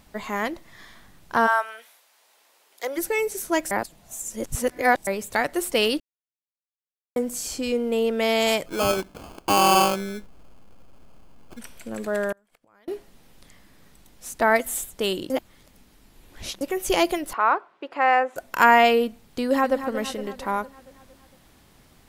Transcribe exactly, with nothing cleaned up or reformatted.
your hand. Um, I'm just going to select sorry, start the stage and to name it like um number one. Start stage. As you can see, I can talk because I do have the permission to talk.